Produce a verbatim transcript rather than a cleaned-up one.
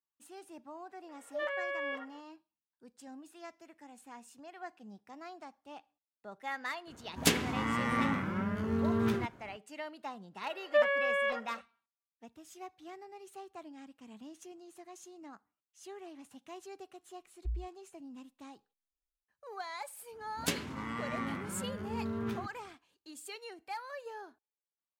せいぜい盆踊りが精一杯だもんね。うちお店やってるからさ、閉めるわけにいかないんだって。僕は毎日野球の練習さ。大きくなったらイチローみたいに大リーグでプレーするんだ。私はピアノのリサイタルがあるから練習に忙しいの。将来は世界中で活躍するピアニストになりたい。わあ、すごい。これ楽しいね。ほら、一緒に歌おうよ。